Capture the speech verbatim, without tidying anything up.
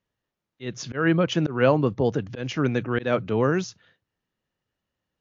It's very much in the realm of both adventure and the great outdoors.